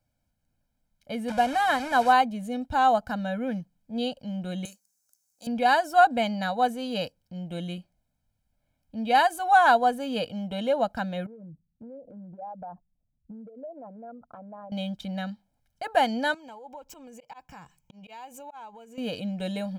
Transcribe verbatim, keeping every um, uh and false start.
Ezibana na wagizin pa wa Cameroon ni ndole. Nduazo ben na wazi ye ndole. Nduazo wa wazi ye ndole wa Cameroon ni nduaba. Ndole na nam ana nenchinam. Ebe nam na wobotumzi aka nduazo wa wazi ye ndole hu.